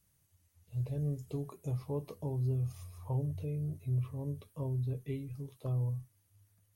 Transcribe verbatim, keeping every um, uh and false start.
He then took a photo of the fountain in front of the Eiffel Tower.